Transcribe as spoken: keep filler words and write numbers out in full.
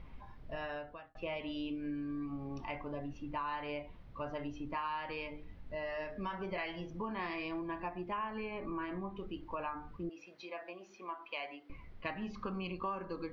eh, quartieri mh, ecco, da visitare, cosa visitare, eh, ma vedrai, Lisbona è una capitale ma è molto piccola, quindi si gira benissimo a piedi. Capisco e mi ricordo che